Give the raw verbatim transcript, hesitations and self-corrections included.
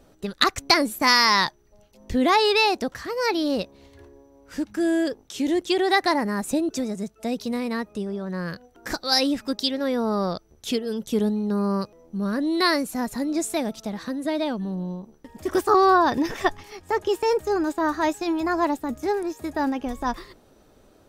でもアクタンさ、プライベートかなり服キュルキュルだからな。船長じゃ絶対着ないなっていうような可愛い服着るのよ。キュルンキュルンの。もうあんなんさ、さんじゅっさいが着たら犯罪だよ、もう。てかさ、なんかさっき船長のさ配信見ながらさ準備してたんだけどさ、